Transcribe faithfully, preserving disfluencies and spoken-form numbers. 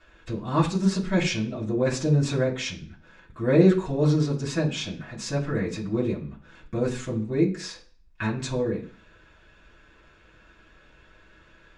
Till after the suppression of the Western insurrection, grave causes of dissension had separated William both from Whigs and Tories.